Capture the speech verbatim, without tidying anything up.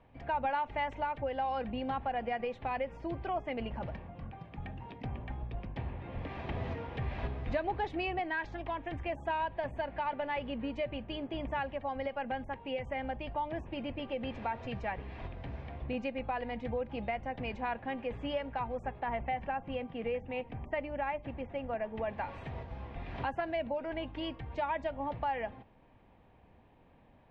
का बड़ा फैसला, कोयला और बीमा पर अध्यादेश पारित, सूत्रों से मिली खबर। जम्मू कश्मीर में नेशनल कॉन्फ्रेंस के साथ सरकार बनाएगी बीजेपी, तीन तीन साल के फॉर्मूले पर बन सकती है सहमति, कांग्रेस पीडीपी के बीच बातचीत जारी। बीजेपी पार्लियामेंट्री बोर्ड की बैठक में झारखंड के सीएम का हो सकता है फैसला, सीएम की रेस में सरयू राय, सीपी सिंह और रघुवर दास। असम में बोडो ने की चार जगहों पर